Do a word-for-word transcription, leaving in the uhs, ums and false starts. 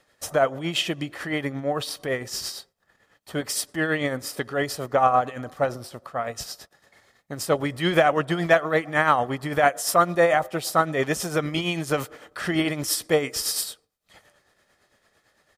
so that we should be creating more space to experience the grace of God in the presence of Christ. And so we do that. We're doing that right now. We do that Sunday after Sunday. This is a means of creating space.